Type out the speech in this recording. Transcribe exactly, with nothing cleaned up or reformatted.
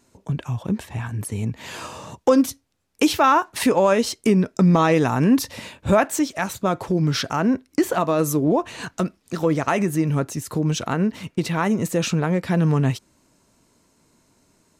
und auch im Fernsehen. Und ich war für euch in Mailand. Hört sich erstmal komisch an, ist aber so. Ähm, royal gesehen hört sich's komisch an. Italien ist ja schon lange keine Monarchie.